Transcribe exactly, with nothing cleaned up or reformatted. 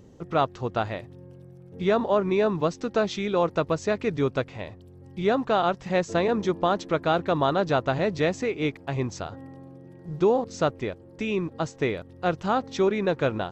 प्राप्त होता है। यम और नियम वस्तुतः शील और तपस्या के द्योतक हैं। यम का अर्थ है संयम, जो पांच प्रकार का माना जाता है, जैसे एक अहिंसा, दो सत्य, तीन अस्तेय अर्थात चोरी न करना,